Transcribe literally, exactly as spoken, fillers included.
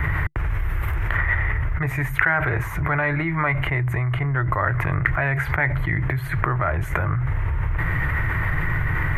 Missus Travis, when I leave my kids in kindergarten, I expect you to supervise them.